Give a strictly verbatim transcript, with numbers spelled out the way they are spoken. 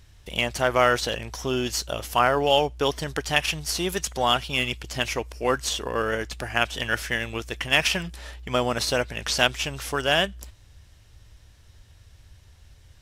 the antivirus that includes a firewall built-in protection. See if it's blocking any potential ports or it's perhaps interfering with the connection. You might want to set up an exception for that.